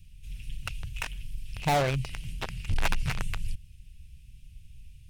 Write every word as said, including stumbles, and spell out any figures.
Carried.